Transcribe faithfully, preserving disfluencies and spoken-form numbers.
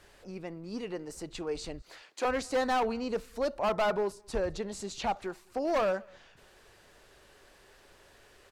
even needed in this situation. To understand that, we need to flip our Bibles to Genesis chapter four.